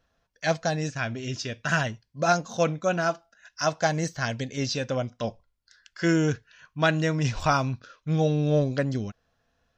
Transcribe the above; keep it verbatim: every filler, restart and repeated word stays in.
อัฟกานิสถานเป็นเอเชียใต้บางคนก็นับอัฟกานิสถานเป็นเอเชียตะวันตกคือมันยังมีความงงๆกันอยู่